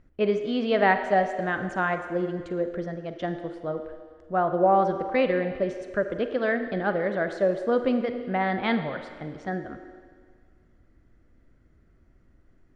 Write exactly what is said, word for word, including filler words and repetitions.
It is easy of access, the mountainsides leading to it presenting a gentle slope, while the walls of the crater, in places perpendicular, in others, are so sloping that man and horse can descend them.